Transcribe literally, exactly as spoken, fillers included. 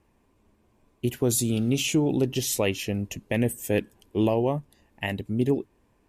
It was the initial legislation to benefit lower and middle